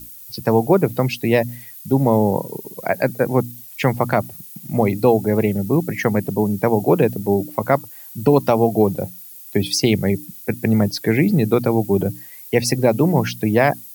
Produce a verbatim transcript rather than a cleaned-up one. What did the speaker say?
того года в том, что я думал, это, вот в чем факап мой долгое время был, причем это был не того года, это был факап до того года, то есть всей моей предпринимательской жизни до того года. Я всегда думал, что я